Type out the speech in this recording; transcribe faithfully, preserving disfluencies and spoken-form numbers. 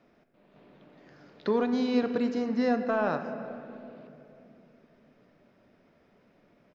турнир претендентов.